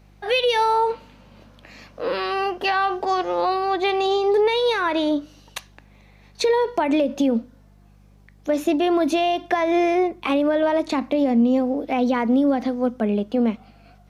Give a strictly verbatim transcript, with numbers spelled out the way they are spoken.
Video. hmm, क्या करूँ, मुझे नींद नहीं आ रही। चलो मैं पढ़ लेती हूँ। वैसे भी मुझे कल एनिमल वाला चैप्टर याद नहीं याद नहीं हुआ था, वो पढ़ लेती हूँ मैं।